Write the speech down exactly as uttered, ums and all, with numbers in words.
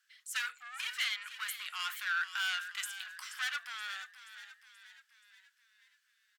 So Niven was the author of this incredible